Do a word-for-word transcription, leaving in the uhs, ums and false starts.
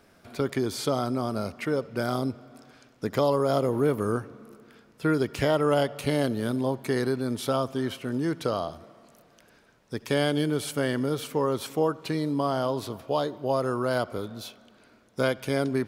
took his son on a trip down the Colorado River through the Cataract Canyon located in southeastern Utah. The canyon is famous for its fourteen miles of whitewater rapids that can be